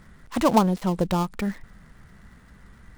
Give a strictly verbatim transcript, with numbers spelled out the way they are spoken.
I don't want to tell the doctor.